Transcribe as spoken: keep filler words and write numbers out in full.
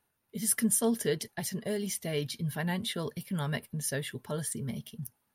It has consulted at an early stage in financial, economic and social policy making.